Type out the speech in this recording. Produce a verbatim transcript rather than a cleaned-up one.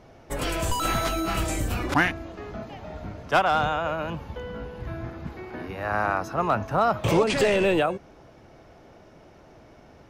짜란. 이야, 사람 많다. 두 번째는 야구